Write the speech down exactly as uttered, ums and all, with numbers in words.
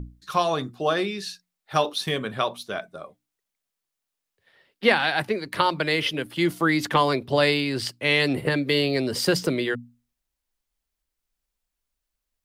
calling plays helps him and helps that, though. Yeah, I think the combination of Hugh Freeze calling plays and him being in the system, you're